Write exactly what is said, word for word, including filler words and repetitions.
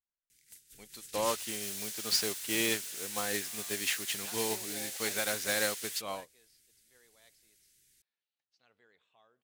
muito toque, muito não sei o que, mas não teve chute no gol e foi zero a zero. Aí o pessoal,